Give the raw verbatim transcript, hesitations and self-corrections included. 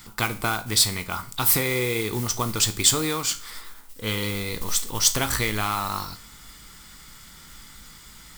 Carta de Séneca. Hace unos cuantos episodios eh, os, os traje la